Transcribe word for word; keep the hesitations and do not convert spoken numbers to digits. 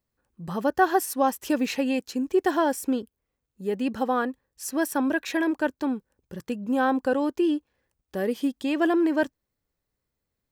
भवतः स्वास्थ्यविषये चिन्तितः अस्मि। यदि भवान् स्वसंरक्षणं कर्तुं प्रतिज्ञां करोति तर्हि केवलं निवर्